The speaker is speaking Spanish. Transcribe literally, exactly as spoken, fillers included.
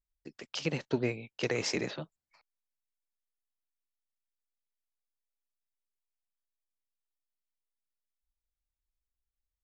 ¿Qué crees tú que quiere decir eso?